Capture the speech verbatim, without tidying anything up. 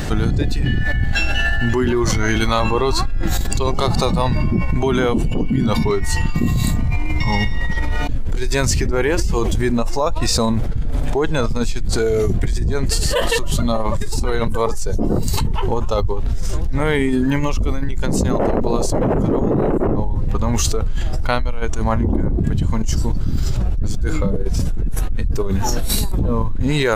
То ли вот эти были уже, или наоборот, то как-то там более в глуби находится. Президентский дворец, вот видно флаг, если он поднят, значит президент, собственно, в своем дворце. Вот так вот. Ну и немножко на Nikon снял, там была смена караулов, потому что камера эта маленькая потихонечку вздыхает и тонет. И я